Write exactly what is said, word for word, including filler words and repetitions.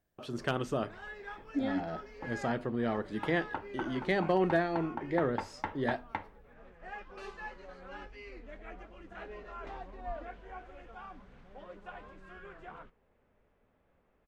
options kind of suck. Yeah. Uh, aside from Liara, because you can't you can't bone down Garrus yet.